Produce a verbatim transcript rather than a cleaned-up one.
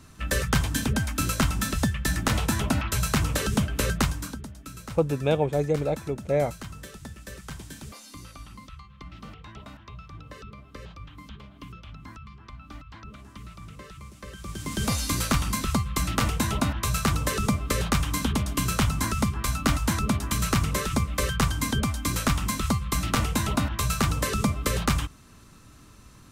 فض دماغه مش عايز يعمل اكل وبتاع.